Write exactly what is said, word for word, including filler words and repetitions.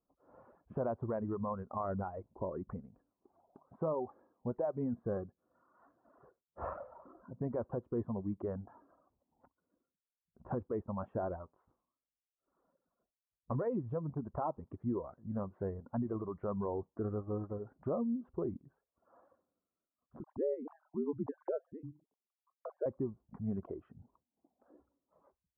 Shout out to Randy Ramon and R and I Quality Painting. So, with that being said, I think I've touched base on the weekend, touched base on my shout-outs. I'm ready to jump into the topic if you are. You know what I'm saying? I need a little drum roll. Drums, please. So today, we will be discussing effective communication.